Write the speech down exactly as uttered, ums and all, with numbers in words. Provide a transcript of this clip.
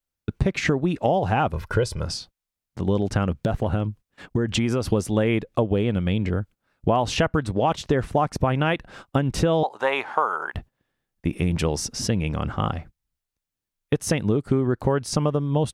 the picture we all have of Christmas, the little town of Bethlehem, where Jesus was laid away in a manger, while shepherds watched their flocks by night until they heard the angels singing on high. It's Saint Luke who records some of the most